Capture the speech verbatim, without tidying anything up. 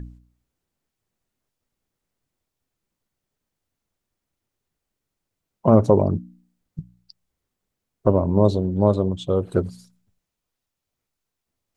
اه طبعا. طبعا معظم معظم الشباب كده.